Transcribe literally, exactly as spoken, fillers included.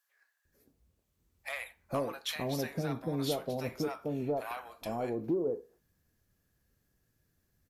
Hey, hey, I want to change things up, I want to switch things up, I want to flip things up, and I will do, I will do it.